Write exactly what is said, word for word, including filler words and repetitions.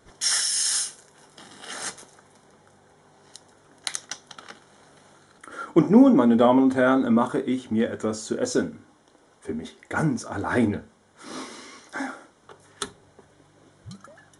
Und nun, meine Damen und Herren, mache ich mir etwas zu essen. Für mich ganz alleine.